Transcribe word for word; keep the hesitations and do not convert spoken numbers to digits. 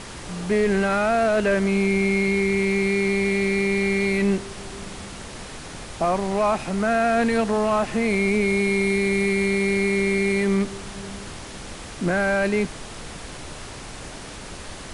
العالمين الرحمن الرحيم مالك